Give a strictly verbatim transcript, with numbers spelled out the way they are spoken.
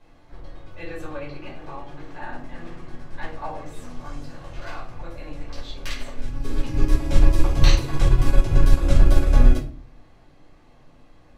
it is a way to get involved with that, and I'm always wanting to help her out with anything that she needs.